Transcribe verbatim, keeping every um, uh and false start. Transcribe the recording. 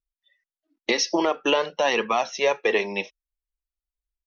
Es una planta herbácea perennifolia.